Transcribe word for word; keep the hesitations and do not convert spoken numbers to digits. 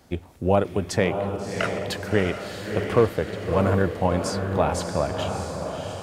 what it would take to create the perfect one hundred points glass collection.